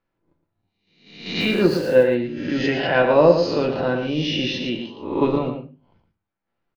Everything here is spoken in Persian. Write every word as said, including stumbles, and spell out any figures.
چی دوست داری؟ جوجه کباب، سلطانی، شیشلیک؟ کدوم؟